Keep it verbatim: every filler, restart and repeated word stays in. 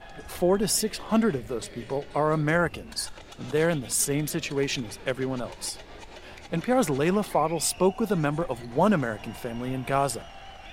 Four to six hundred of those people are Americans, and they're in the same situation as everyone else. N P R's Layla Fadel spoke with a member of one American family in Gaza.